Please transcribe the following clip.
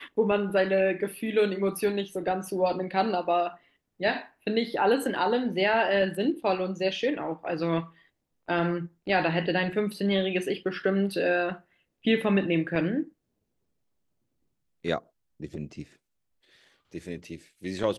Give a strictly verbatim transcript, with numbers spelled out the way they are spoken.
wo man seine Gefühle und Emotionen nicht so ganz zuordnen kann. Aber ja, finde ich alles in allem sehr äh, sinnvoll und sehr schön auch. Also ähm, ja, da hätte dein fünfzehnjähriges Ich bestimmt äh, viel von mitnehmen können. Ja, definitiv. Definitiv. Wie schaut